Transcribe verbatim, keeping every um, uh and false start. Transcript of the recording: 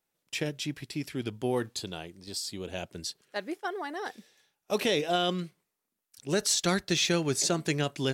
Chat G P T through the board tonight and just see what happens. That'd be fun. Why not? Okay. Um, let's start the show with something uplifting.